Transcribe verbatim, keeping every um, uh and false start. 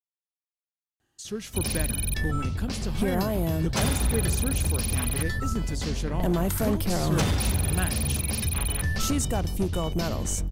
Search for better, but when it comes to hiring, Here I am. the best way to search for a candidate isn't to search at all. And my friend Carol. Search, match. She's got a few gold medals.